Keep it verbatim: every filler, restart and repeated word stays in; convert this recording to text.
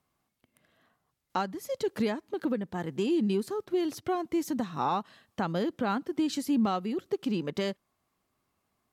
අද සිට ක්‍රියාත්මක වන පරිදි නිව් සවුත් වේල්ස් ප්‍රාන්තය සඳහා තම ප්‍රාන්ත දේශ සීමා විවෘත කිරීමට